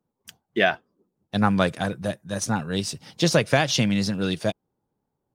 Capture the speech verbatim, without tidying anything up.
Yeah. And I'm like, I, that that's not racist. Just like fat shaming isn't really fat.